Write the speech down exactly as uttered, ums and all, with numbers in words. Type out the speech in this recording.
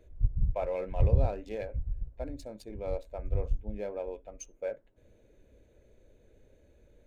Però el meló d'Alger, tan insensible a les tendrors d'un llaurador tan sofert